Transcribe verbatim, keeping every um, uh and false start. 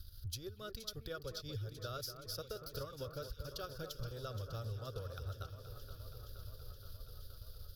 જેલમાંથી છૂટ્યા પછી હરિદાસ સતત ત્રણ વખત ખચાખચ ભરેલા મકાનોમાં દોડ્યા હતા.